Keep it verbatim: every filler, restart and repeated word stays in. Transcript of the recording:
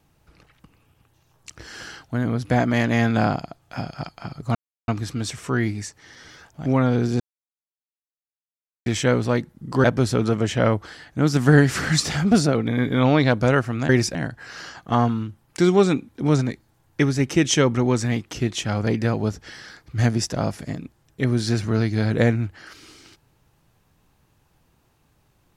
when it was Batman and uh, uh, uh, going up against Mister Freeze. Like one of those shows, like great episodes of a show, and it was the very first episode, and it, it only got better from there. Greatest Air, um, because it wasn't, it wasn't, a, it was a kid show, but it wasn't a kid show. They dealt with some heavy stuff, and it was just really good. And